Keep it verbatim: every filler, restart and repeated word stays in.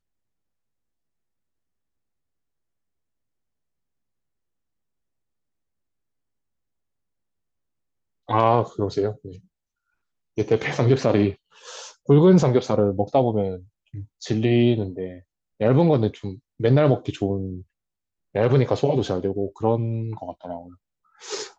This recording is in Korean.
아, 그러세요? 네. 이게 대패 삼겹살이 굵은 삼겹살을 먹다 보면 좀 질리는데 얇은 거는 좀 맨날 먹기 좋은 얇으니까 소화도 잘 되고 그런 것 같더라고요.